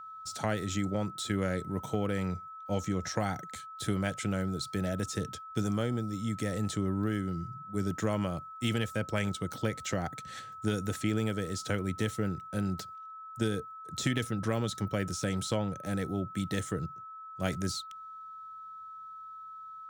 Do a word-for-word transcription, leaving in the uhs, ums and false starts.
as tight as you want to a recording of your track to a metronome that's been edited. But the moment that you get into a room with a drummer, even if they're playing to a click track, the the feeling of it is totally different. And the two different drummers can play the same song and it will be different. Like there's